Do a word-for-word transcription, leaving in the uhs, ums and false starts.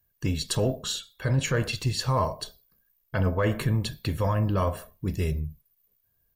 These talks penetrated his heart and awakened divine love within.